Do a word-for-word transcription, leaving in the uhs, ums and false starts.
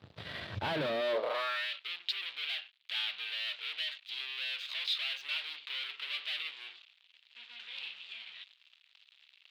Alors, euh, autour de la table, Aubertine, Françoise, Marie-Paul, comment allez-vous?